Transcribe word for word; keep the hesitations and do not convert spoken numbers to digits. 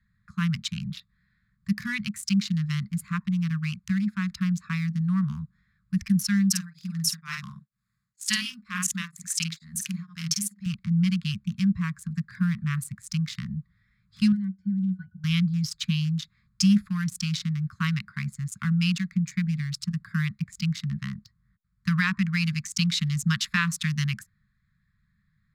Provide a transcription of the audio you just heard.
Climate change. The current extinction event is happening at a rate thirty-five times higher than normal, with concerns over human survival. Studying past mass extinctions can help anticipate and mitigate the impacts of the current mass extinction. Human activities like land use change, deforestation, and climate crisis are major contributors to the current extinction event. The rapid rate of extinction is much faster than ex-